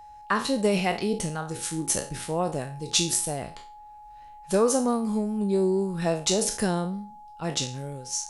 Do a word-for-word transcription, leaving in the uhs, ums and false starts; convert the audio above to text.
After they had eaten of the food set before them, the chief said, "Those among whom you have just come are generous.